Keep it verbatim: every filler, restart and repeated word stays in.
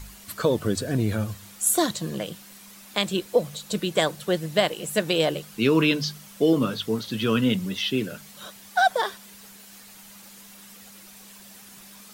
culprit, anyhow. Certainly. And he ought to be dealt with very severely. The audience almost wants to join in with Sheila. Mother!